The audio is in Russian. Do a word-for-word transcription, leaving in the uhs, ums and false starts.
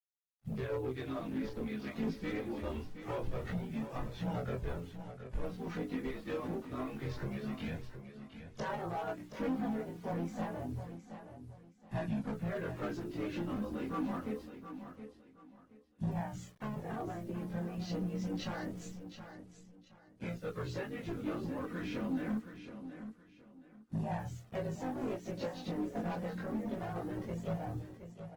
Диалоги на английском языке с переводом. Автор книги Аксен Агапян. Прослушайте весь диалог на английском языке. Dialogue three forty-seven. Have you prepared a presentation on the labor market? Yes, I have outlined the information using charts. Is the percentage of young workers shown there? Yes, and a summary of suggestions about their career development is given.